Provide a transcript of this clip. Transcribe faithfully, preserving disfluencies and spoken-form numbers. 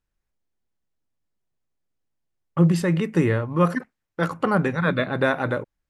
Oh bisa gitu ya. Bahkan aku pernah dengar ada ada ada